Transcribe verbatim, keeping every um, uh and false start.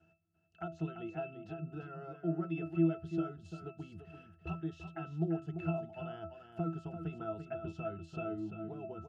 Absolutely, and there are already a few episodes that we've published and more to come on our Focus on Females episode, so well worth